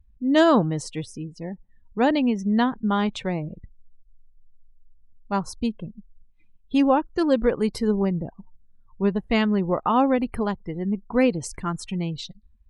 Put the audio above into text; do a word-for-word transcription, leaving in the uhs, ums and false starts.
"No, Mister Caesar, running is not my trade." While speaking, he walked deliberately to the window, where the family were already collected in the greatest consternation.